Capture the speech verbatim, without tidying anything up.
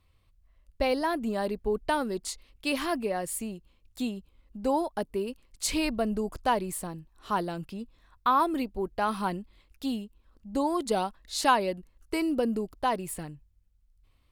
ਪਹਿਲਾਂ ਦੀਆਂ ਰਿਪੋਰਟਾਂ ਵਿੱਚ ਕਿਹਾ ਗਿਆ ਸੀ ਕਿ ਦੋ ਅਤੇ ਛੇ ਬੰਦੂਕਧਾਰੀ ਸਨ, ਹਾਲਾਂਕਿ ਆਮ ਰਿਪੋਰਟਾਂ ਹਨ ਕਿ ਦੋ ਜਾਂ ਸ਼ਾਇਦ ਤਿੰਨ ਬੰਦੂਕਧਾਰੀ ਸਨ।